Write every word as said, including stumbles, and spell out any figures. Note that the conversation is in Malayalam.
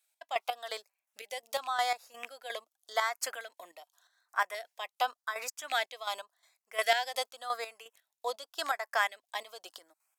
പട്ടങ്ങളിൽ വിദഗ്ധമായ ഹിങ്കുകളും ലാച്ചുകളും ഉണ്ട്. അത് പട്ടം അഴിച്ചു മാറ്റുവാനും ഗതാഗതത്തിനോ വേണ്ടി ഒതുക്കി മടക്കാനും അനുവദിക്കുന്നു.